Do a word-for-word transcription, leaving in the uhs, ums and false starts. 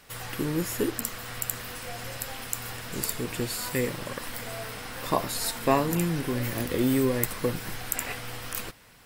do with it. This will just say our cost value. I'm going to add a U I coordinate.